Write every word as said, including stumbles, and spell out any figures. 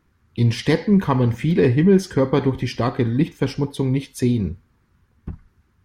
In Städten kann man viele Himmelskörper durch die starke Lichtverschmutzung nicht sehen.